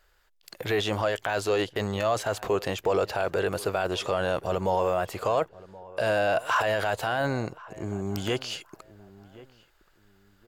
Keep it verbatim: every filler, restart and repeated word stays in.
رژیم های غذایی که نیاز هست پروتئینش بالاتر بره مثل ورزشکاران حالا مقاومتی کار، حقیقتا یک